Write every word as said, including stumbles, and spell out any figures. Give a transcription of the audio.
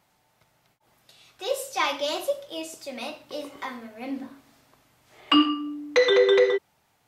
This gigantic instrument is a marimba.